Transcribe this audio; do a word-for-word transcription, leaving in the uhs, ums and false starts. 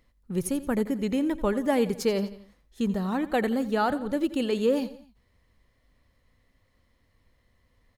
விசைப்படகு திடீர்னு பழுதாயிடுச்சே, இந்த ஆழ்கடல்ல யாரும் உதவிக்கு இல்லையே.